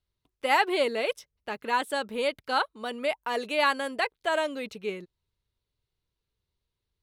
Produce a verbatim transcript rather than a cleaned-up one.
तय भेल अछि तकरा सँ भेंट क’ मन मे अलगे आनन्दक तरंग उठि गेल।